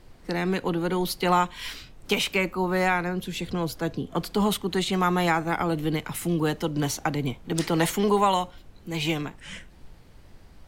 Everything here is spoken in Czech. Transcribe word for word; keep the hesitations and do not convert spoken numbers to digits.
které mi odvedou z těla těžké kovy a nevím, co všechno ostatní. Od toho skutečně máme jádra a ledviny a funguje to dnes a denně. Kdyby to nefungovalo, nežijeme.